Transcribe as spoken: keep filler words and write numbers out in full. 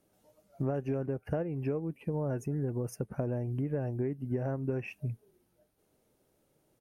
و جالبتر اینجا بود که ما از این لباس پلنگی رنگای دیگه هم داشتیم.